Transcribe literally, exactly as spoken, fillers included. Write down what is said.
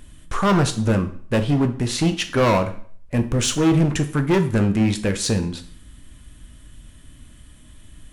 promised them that he would beseech God and persuade him to forgive them these their sins.